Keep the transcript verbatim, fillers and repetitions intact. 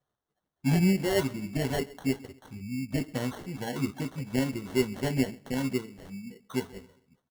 L'univers des galaxies dépeint souvent le quotidien des jeunes Américains d'origine coréenne.